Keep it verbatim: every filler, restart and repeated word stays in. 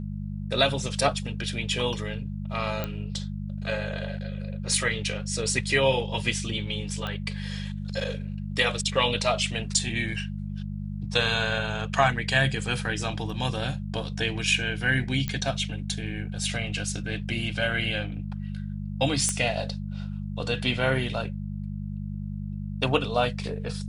the levels of attachment between children and uh, a stranger. So secure obviously means like uh, they have a strong attachment to the primary caregiver, for example, the mother, but they would show very weak attachment to a stranger. So they'd be very um, almost scared, or they'd be very like, they wouldn't like it if